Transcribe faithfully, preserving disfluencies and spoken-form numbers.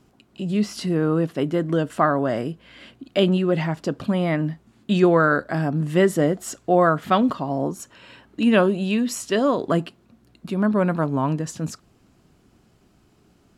used to, if they did live far away, and you would have to plan your um, visits or phone calls, you know, you still, like, do you remember whenever long distance